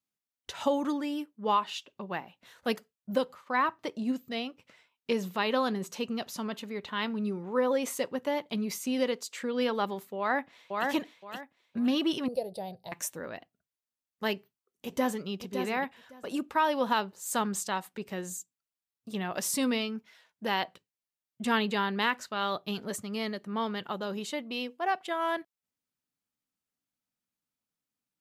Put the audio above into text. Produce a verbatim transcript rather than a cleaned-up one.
totally washed away. Like the crap that you think is vital and is taking up so much of your time, when you really sit with it and you see that it's truly a level four, or, it can, or maybe even get a giant X through it. Like it doesn't need to be there, but you probably will have some stuff because, you know, assuming that Johnny John Maxwell ain't listening in at the moment, although he should be. What up, John?